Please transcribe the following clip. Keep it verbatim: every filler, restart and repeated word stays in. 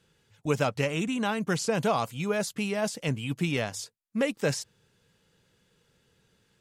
with up to eighty-nine percent off U S P S and U P S. Make the